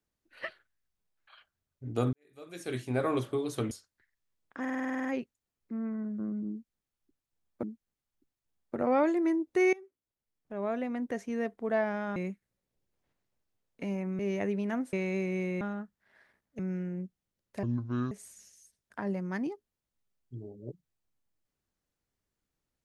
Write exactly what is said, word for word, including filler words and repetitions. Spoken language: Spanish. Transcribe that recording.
¿Dónde, dónde se originaron los Juegos Olímpicos? Ay, mm, probablemente, probablemente así de pura eh, em, eh, adivinanza. eh, ah, em, tal Tal vez vez Alemania. No.